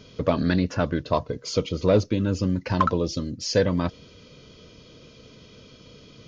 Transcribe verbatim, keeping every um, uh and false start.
about many taboo topics such as lesbianism, cannibalism, sadomasochism,